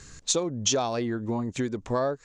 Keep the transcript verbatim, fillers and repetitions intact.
So jolly you're going through the park.